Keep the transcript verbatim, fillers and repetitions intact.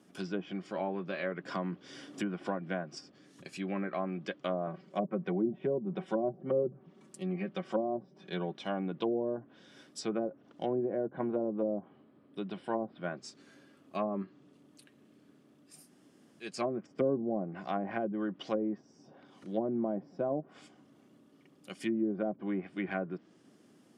position for all of the air to come through the front vents. If you want it on uh, up at the windshield with the frost mode, and you hit the frost, it'll turn the door so that only the air comes out of the, the defrost vents. Um, it's on its third one. I had to replace one myself a few years after we, we had the